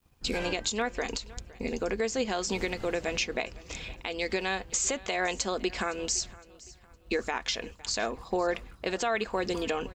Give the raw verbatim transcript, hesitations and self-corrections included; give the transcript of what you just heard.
So you're going to get to Northrend. You're going to go to Grizzly Hills, and you're going to go to Venture Bay. And you're going to sit there until it becomes your faction. So Horde. If it's already Horde, then you don't